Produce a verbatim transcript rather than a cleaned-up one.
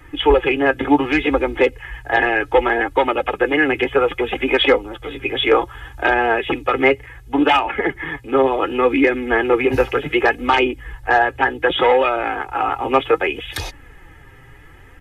sobre la feina rigorosíssima que hem fet eh, com, a, com a departament en aquesta desclassificació, una desclassificació, eh, si em permet, brutal. No, no, havíem, no havíem desclassificat mai eh, tanta sol eh, al nostre país.